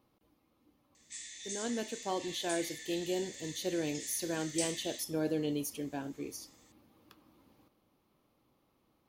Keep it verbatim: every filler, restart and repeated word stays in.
The non-metropolitan shires of Gingin and Chittering surround Yanchep's northern and eastern boundaries.